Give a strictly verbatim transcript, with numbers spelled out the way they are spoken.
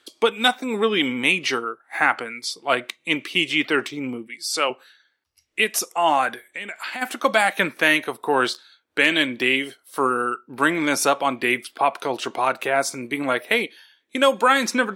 but nothing really major happens, like in P G thirteen movies. So it's odd. And I have to go back and thank, of course, Ben and Dave for bringing this up on Dave's Pop Culture Podcast and being like, hey, you know, Brian's never